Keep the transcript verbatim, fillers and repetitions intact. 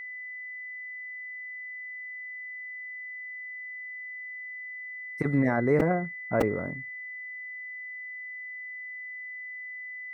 تبني عليها، ايوه ايوه.